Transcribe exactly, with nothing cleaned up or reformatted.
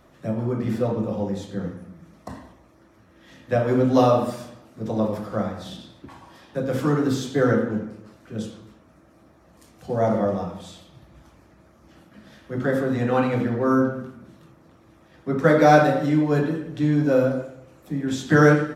that we would be filled with the Holy Spirit, that we would love with the love of Christ, that the fruit of the Spirit would just pour out of our lives. We pray for the anointing of your word. We pray, God, that you would do the, through your Spirit,